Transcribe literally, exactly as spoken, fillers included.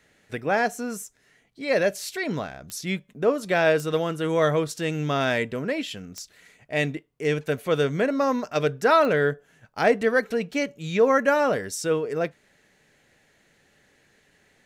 The glasses, yeah, that's Streamlabs. You, those guys are the ones who are hosting my donations. And if the, for the minimum of a dollar, I directly get your dollars. So, like,